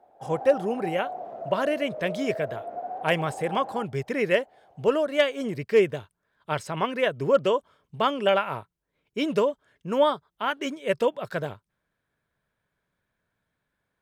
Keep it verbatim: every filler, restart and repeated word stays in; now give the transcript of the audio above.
Hotel room ᱨᱮᱭᱟᱜ ᱵᱟᱦᱨᱮ ᱨᱮᱧ ᱛᱟᱸᱜᱤ ᱟᱠᱟᱫᱟ, ᱟᱭᱢᱟ ᱥᱮᱨᱢᱟ ᱠᱷᱚᱱ ᱵᱷᱤᱛᱨᱤ ᱨᱮ ᱵᱚᱞᱚᱜ ᱨᱮᱭᱟᱜ ᱤᱧ ᱨᱤᱠᱟᱹᱭᱮᱫᱟ, ᱟᱨ ᱥᱟᱢᱟᱝ ᱨᱮᱭᱟᱜ ᱫᱩᱣᱟᱹᱨ ᱫᱚ ᱵᱟᱝ ᱞᱟᱲᱟᱜᱼᱟ ᱾ ᱤᱧ ᱫᱚ ᱱᱚᱣᱟ ᱟᱫ ᱤᱧ ᱮᱛᱚᱦᱚᱵ ᱟᱠᱟᱫᱟ ᱾